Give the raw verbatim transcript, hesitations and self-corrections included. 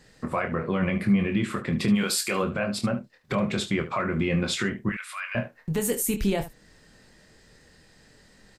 vibrant learning community for continuous skill advancement. Don't just be a part of the industry, redefine it. Visit C P F